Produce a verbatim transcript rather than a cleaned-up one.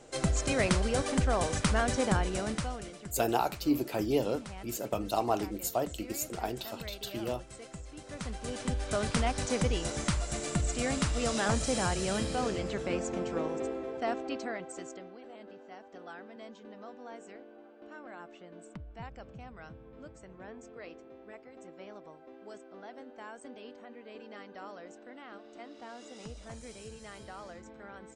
Steering wheel controls, mounted audio and phone interface. Seine aktive Karriere ließ er beim damaligen Zweitligisten Eintracht Trier phone connectivity, steering wheel mounted audio and phone interface controls, theft deterrent system with anti-theft alarm and engine immobilizer, power options, backup camera, looks and runs great, records available, was eleven thousand eight hundred eighty-nine dollars per now, ten thousand eight hundred eighty-nine dollars per on